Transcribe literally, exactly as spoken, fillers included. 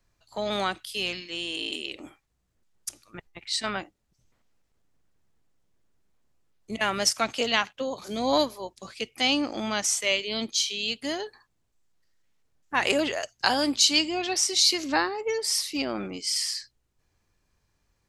com aquele. Como é que chama? Não, mas com aquele ator novo, porque tem uma série antiga. Ah, eu, já- a antiga eu já assisti vários filmes.